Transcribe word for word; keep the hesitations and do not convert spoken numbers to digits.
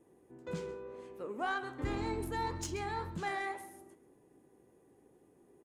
for all the things that you've missed.